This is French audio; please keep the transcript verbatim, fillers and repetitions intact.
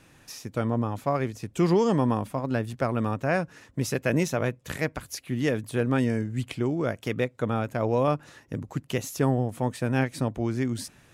C'est un moment fort, c'est toujours un moment fort de la vie parlementaire, mais cette année, ça va être très particulier. Habituellement, il y a un huis clos à Québec comme à Ottawa. Il y a beaucoup de questions aux fonctionnaires qui sont posées aussi.